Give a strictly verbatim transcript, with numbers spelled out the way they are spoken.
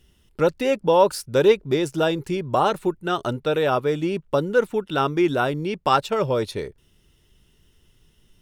પ્રત્યેક બોક્સ દરેક બેઝલાઇનથી બાર ફૂટના અંતરે આવેલી પંદર ફૂટ લાંબી લાઇનની પાછળ હોય છે.